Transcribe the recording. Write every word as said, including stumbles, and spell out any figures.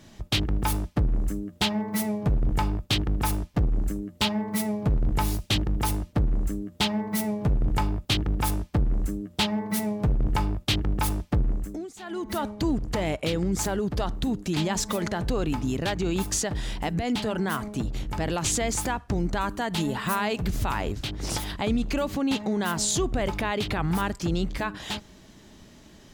Un saluto a tutti gli ascoltatori di Radio X e bentornati per la sesta puntata di High Five. Ai microfoni una super carica Martinica